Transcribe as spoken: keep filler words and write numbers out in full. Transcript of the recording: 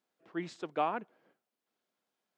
priests of God,